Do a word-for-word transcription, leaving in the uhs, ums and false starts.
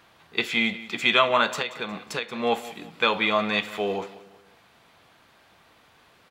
If you if you don't want to take them take them off, they'll be on there for